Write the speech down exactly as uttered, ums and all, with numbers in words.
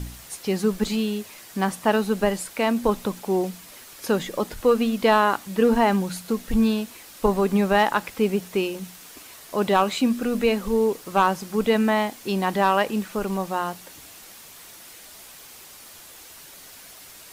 stězubří na Starozuberském potoku, což odpovídá druhému stupni povodňové aktivity. O dalším průběhu vás budeme i nadále informovat.